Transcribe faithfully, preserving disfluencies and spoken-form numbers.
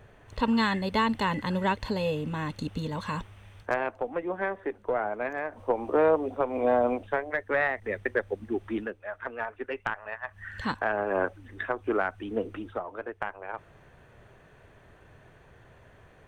ทำงานในด้านการอนุรักษ์ทะเลมากี่ปีแล้วคะอ่าผมอายุห้าสิบกว่านะฮะผมเริ่มทำงานครั้งแรกๆเนี่ยตั้งแต่ผมอยู่ปีหนึ่งนะทำงานที่ได้ตังค์นะฮะอ่าเข้าจุฬาปีหนึ่งปีสองก็ได้ตังค์แล้ว